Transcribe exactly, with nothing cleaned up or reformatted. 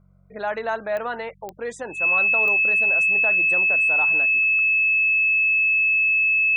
खिलाड़ीलाल बैरवा ने ऑपरेशन समानता और ऑपरेशन अस्मिता की जमकर सराहना की।